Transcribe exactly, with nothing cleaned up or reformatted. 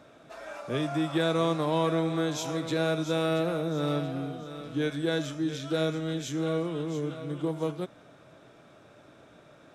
ای دیگران آرومش میکردم، گریهش بیشتر میشد، میگفت